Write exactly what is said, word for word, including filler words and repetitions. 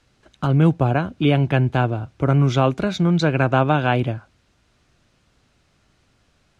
Al meu pare li encantava, però a nosaltres no ens agradava gaire.